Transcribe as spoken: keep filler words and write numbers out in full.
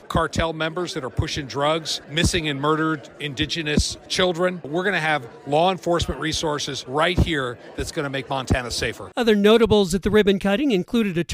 cartel members that are pushing drugs, missing and murdered indigenous children. We're going to have law enforcement resources right here that's going to make Montana safer. Other notables at the ribbon cutting included a